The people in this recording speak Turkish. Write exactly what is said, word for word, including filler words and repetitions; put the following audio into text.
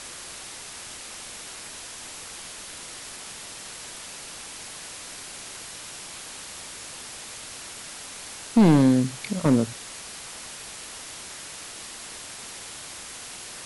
Hmm, anladım.